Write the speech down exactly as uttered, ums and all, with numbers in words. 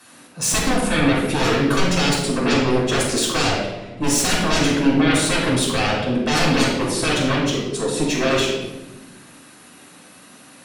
A second family of fear, in contrast to the one we have just described, is psychologically more circumscribed and bound up with certain objects or situations.